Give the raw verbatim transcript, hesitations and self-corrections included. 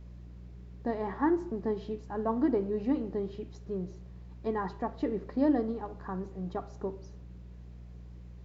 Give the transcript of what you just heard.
The enhanced internships are longer than usual internship stints and are structured with clear learning outcomes and job scopes